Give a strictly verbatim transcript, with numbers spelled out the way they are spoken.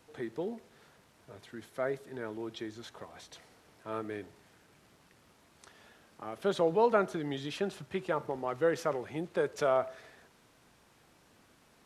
people uh, through faith in our Lord Jesus Christ. Amen. Uh, first of all, well done to the musicians for picking up on my very subtle hint that uh,